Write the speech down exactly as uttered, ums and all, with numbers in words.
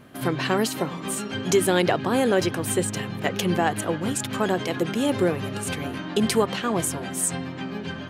From Paris, France, designed a biological system that converts a waste product of the beer brewing industry into a power source.